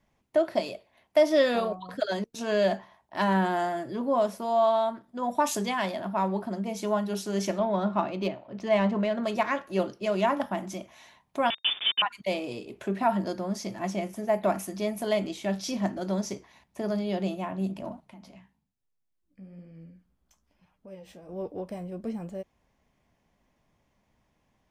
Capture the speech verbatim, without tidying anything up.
都可以。但是我哦，可能就是，嗯、如果说如果花时间而言的话，我可能更希望就是写论文好一点，这样就没有那么压有有压力的环境。你得 prepare 很多东西，而且是在短时间之内，你需要记很多东西，这个东西有点压力给我感觉。嗯，我也是，我我感觉不想再